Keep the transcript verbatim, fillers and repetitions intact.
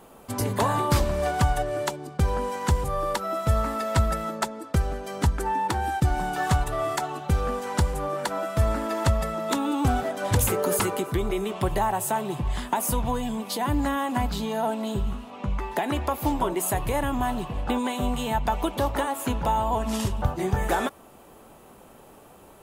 Kipindi nipo darasani, asubuhi mchana na jioni. Kanipa fumbo ndisakera mali, nimeingia hapa kutoka sipaoni. Kama